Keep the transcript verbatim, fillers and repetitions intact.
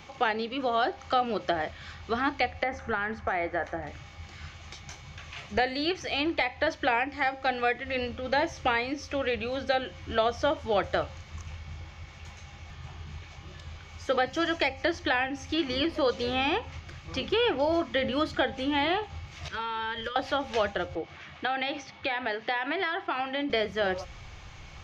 पानी भी बहुत कम होता है, वहाँ कैक्टस प्लांट्स पाया जाता है। The leaves in cactus plant have converted into the spines to reduce the loss of water. So बच्चों, जो कैक्टस प्लांट्स की लीव्स होती हैं, ठीक है, वो रिड्यूस करती हैं लॉस ऑफ वाटर को। Now next, camel camel are found in desserts.